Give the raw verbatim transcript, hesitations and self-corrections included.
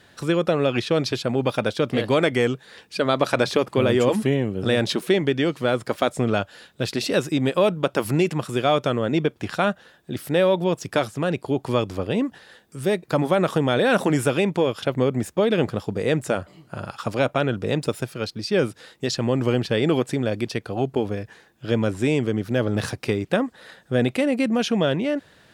החזיר אותנו לראשון ששמעו בחדשות, מגונגל, שמע בחדשות כל היום, לינשופים בדיוק, ואז קפצנו לשלישי, אז היא מאוד בתבנית מחזירה אותנו, אני בפתיחה, לפני הוגוורטס, ייקח זמן, יקרו כבר דברים, וכמובן אנחנו מעלה, אנחנו נזהרים פה עכשיו מאוד מספוילרים, כי אנחנו באמצע, חברי הפאנל באמצע הספר השלישי, אז יש המון דברים שהיינו רוצים להגיד שקרו פה, ורמזים ומבנה, אבל נחכה איתם, ואני כן אגיד משהו מעניין,